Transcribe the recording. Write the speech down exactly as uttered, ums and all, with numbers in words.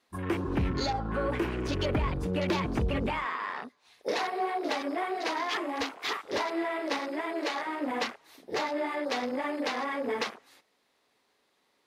Love, check it out, check it out, check it out. La la la la la la, la la la la la la, la la la la la la.